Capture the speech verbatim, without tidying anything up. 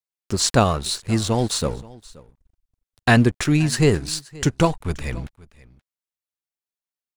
the stars his also, and the trees his to talk with him.